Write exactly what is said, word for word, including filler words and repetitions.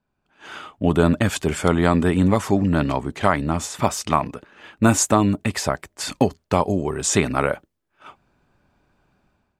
Och den efterföljande invasionen av Ukrainas fastland nästan exakt åtta år senare